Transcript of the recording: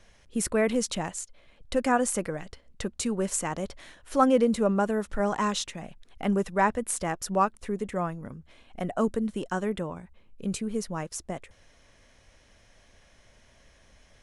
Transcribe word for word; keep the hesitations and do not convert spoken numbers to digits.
He squared his chest, took out a cigarette, took two whiffs at it, flung it into a mother-of-pearl ashtray, and with rapid steps walked through the drawing-room and opened the other door into his wife's bedroom.